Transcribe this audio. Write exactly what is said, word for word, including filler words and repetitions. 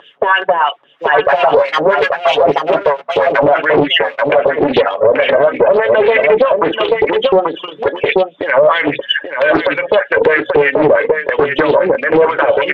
stand out. Like, uh, I'm not really sure. I'm not really sure. And then they gave it up, which was, which was, which was, you know, I'm, you know, for the fact that they said, you know, they were joking, and then what was that?